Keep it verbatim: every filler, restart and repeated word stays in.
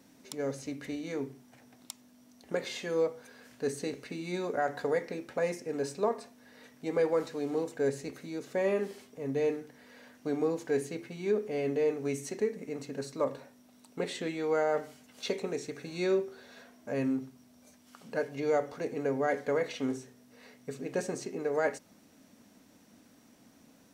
to your C P U. Make sure the C P U are correctly placed in the slot. You may want to remove the C P U fan and then remove the C P U and then reset it into the slot. Make sure you are checking the C P U and that you are putting it in the right directions. If it doesn't sit in the right